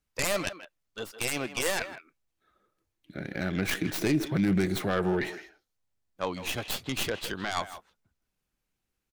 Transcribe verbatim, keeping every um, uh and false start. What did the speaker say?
Damn it. This game again. Uh, yeah, Michigan State's my new biggest rivalry. Oh, you shut, you shut your mouth.